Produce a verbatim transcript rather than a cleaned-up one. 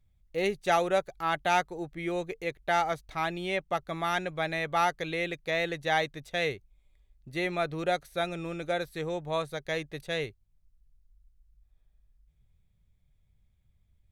एहि चाउरक आटाक उपयोग एकटा स्थानीय पकमान बनयबाक लेल कयल जाइत छै, जे मधुरक सङ्ग नुनगर सेहो भऽ सकैत छै।